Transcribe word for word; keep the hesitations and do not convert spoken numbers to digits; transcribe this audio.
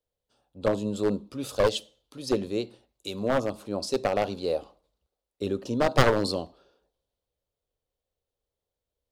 dans une zone plus fraîche, plus élevée et moins influencée par la rivière. Et le climat, parlons-en.